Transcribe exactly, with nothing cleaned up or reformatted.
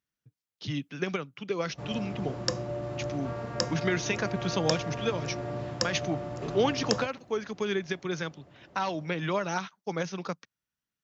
Que, lembrando, tudo eu acho tudo muito bom. Tipo, os primeiros cem capítulos são ótimos, tudo é ótimo. Mas, tipo, onde qualquer outra coisa que eu poderia dizer, por exemplo, ah, o melhor arco começa no capítulo